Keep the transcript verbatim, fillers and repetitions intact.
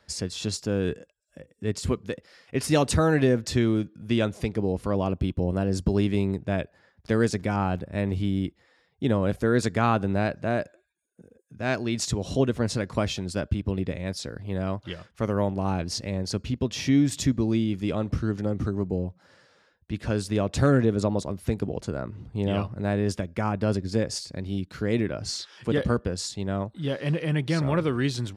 So it's just a, it's what the, it's the alternative to the unthinkable for a lot of people, and that is believing that there is a God, and he, you know, if there is a God, then that that that leads to a whole different set of questions that people need to answer, you know, yeah. for their own lives. And so people choose to believe the unproved and unprovable because the alternative is almost unthinkable to them, you know, yeah. and that is that God does exist and he created us with yeah. a purpose, you know? Yeah. And, and again, so. one of the reasons